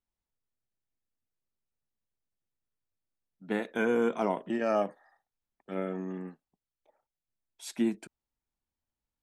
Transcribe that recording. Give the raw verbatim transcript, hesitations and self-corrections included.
Ben, euh, alors, il y a euh, ce qui est